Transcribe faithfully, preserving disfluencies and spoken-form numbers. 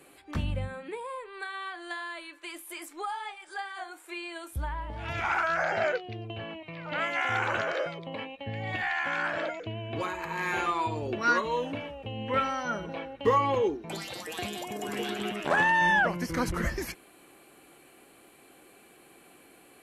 Need 'em in my life. This is what love feels like. Wow, bro. Bro. Bro. Bro, this guy's crazy.